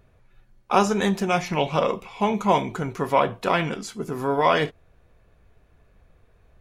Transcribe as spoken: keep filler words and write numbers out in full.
As an international hub, Hong Kong can provide diners with a variety